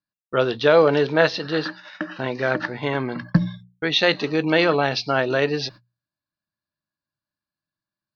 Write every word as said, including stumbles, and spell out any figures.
Brother Joe and his messages. Thank God for him, and appreciate the good meal last night, ladies.